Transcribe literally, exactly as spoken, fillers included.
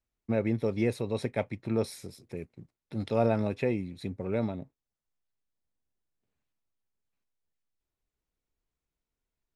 me aviento diez o doce capítulos este, en toda la noche y sin problema, ¿no?